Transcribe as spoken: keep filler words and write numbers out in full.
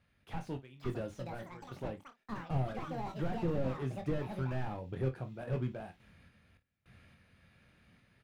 Castlevania does sometimes where it's just like, uh, Dracula, Dracula is dead for now, but he'll come back. He'll be back.